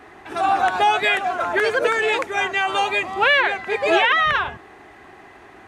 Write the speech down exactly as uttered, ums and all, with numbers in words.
Logan, you're thirtieth right now, Logan. Where? Yeah.